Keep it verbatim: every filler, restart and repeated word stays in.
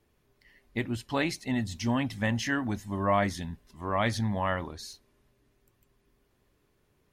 It was placed in its joint venture with Verizon, Verizon Wireless.